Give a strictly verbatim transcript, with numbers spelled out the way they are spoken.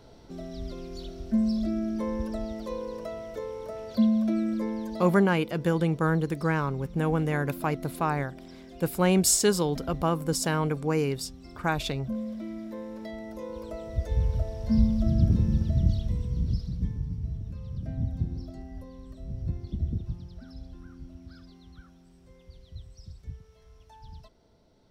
Overnight, a building burned to the ground with no one there to fight the fire. The flames sizzled above the sound of waves crashing.